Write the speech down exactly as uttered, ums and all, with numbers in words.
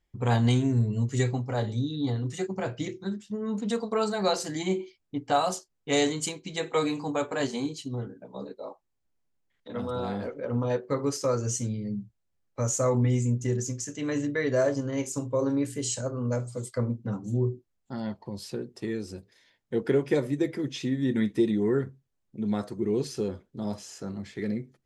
comprar nem, não podia comprar linha, não podia comprar pipa, não não podia comprar os negócios ali e tal. E aí a gente sempre pedia pra alguém comprar pra gente, mano, era mó legal. Era Ah, uma, legal. era uma época gostosa, assim, passar o mês inteiro, assim, porque você tem mais liberdade, né? Que São Paulo é meio fechado, não dá pra ficar muito na rua. Ah, com certeza. Eu creio que a vida que eu tive no interior do Mato Grosso, nossa, não chega nem